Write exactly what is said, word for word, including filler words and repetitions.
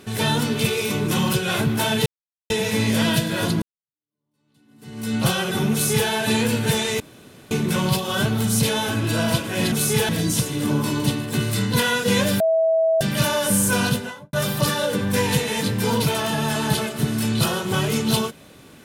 Camino la tarea anunciar el reino, anunciar la renunciación. Nadie en casa, nada falte en tu hogar. Ama y no